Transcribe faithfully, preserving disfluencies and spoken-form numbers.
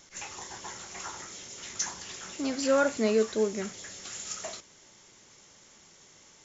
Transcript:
невзоров на ютубе.